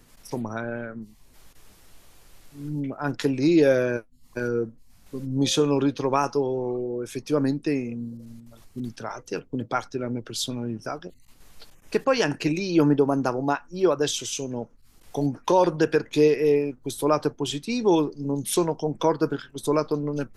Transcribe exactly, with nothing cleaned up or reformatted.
Insomma, eh, anche lì eh, eh, mi sono ritrovato effettivamente in alcuni tratti, alcune parti della mia personalità che, che poi anche lì io mi domandavo, ma io adesso sono concorde perché eh, questo lato è positivo, non sono concorde perché questo lato non è